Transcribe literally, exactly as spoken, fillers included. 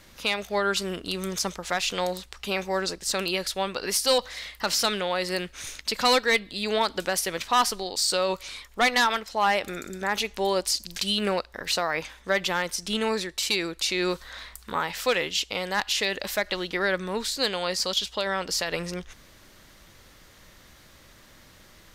camcorders and even some professional camcorders like the Sony E X one, but they still have some noise. And to color grade, you want the best image possible. So right now I'm going to apply Magic Bullet's deno or sorry, Red Giant's Denoiser two to my footage, and that should effectively get rid of most of the noise. So let's just play around with the settings. And